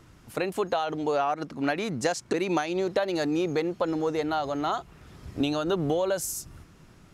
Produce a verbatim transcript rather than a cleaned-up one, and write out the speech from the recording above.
front food ஆடும்போது ஆடுறதுக்கு முன்னாடி ஜஸ்ட் வெரி மைன்யூட்டாக நீங்கள் நீ பெண்ட் பண்ணும்போது என்ன ஆகும்னா நீங்கள் வந்து போலஸ்